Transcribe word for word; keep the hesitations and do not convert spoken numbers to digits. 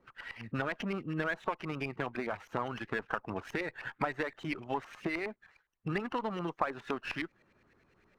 Não é, que, não é só que ninguém tem obrigação de querer ficar com você, mas é que você... Nem todo mundo faz o seu tipo.